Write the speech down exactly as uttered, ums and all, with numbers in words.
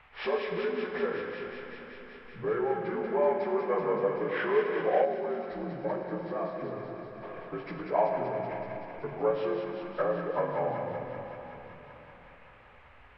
Such music cases may will do well to remember that the surety of always to invite them laughter is to be opulent, aggressive, and unarmed.